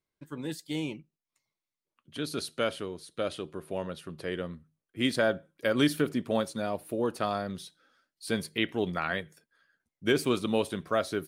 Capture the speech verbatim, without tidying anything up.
from this game. Just a special, special performance from Tatum. He's had at least fifty points now, four times since April ninth. This was the most impressive